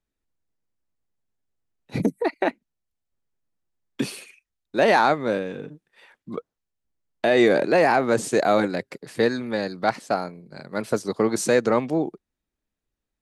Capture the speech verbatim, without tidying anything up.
لا يا عم. ب- ايوه، لا يا عم، بس اقول لك فيلم البحث عن منفذ لخروج السيد رامبو.